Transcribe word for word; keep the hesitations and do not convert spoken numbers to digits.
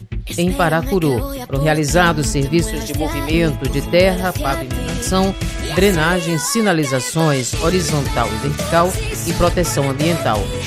Em Paracuru, foram realizados serviços de movimento de terra, pavimentação, drenagem, sinalizações horizontal e vertical e proteção ambiental.